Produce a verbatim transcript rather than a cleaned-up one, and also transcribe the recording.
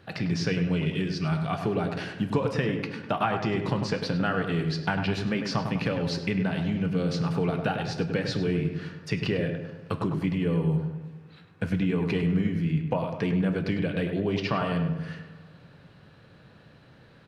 exactly the same way it is. Like, I feel like you've got to take the idea, concepts and narratives and just make something else in that universe, and I feel like that is the best way to get a good video a video game movie. But they never do that. They always try and